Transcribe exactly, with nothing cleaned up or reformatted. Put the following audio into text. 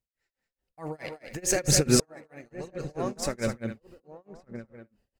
All right, this episode is running a little bit long, so I'm going to